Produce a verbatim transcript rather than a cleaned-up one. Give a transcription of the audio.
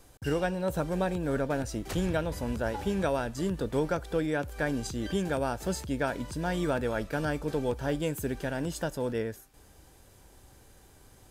黒金のサブマリンの裏話、ピンガの存在。ピンガはジンと同格という扱いにし、ピンガは組織が一枚岩ではいかないことを体現するキャラにしたそうです。